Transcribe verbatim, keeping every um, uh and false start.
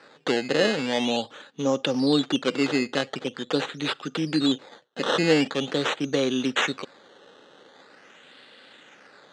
Tobre è un uomo noto a molti per l'uso di tattiche piuttosto discutibili, persino in contesti bellici.